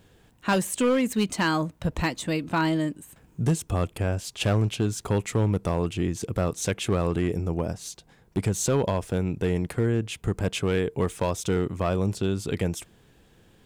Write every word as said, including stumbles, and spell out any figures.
How stories we tell perpetuate violence. This podcast challenges cultural mythologies about sexuality in the West, because so often they encourage, perpetuate, or foster violences against